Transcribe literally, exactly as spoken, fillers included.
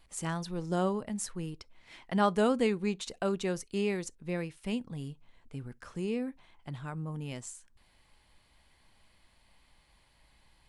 Sounds were low and sweet, and although they reached Ojo's ears very faintly, they were clear and harmonious.